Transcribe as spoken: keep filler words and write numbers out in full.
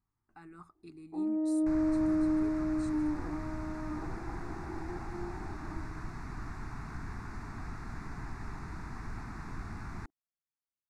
Alors, et les lignes sont identifiées par des chiffres.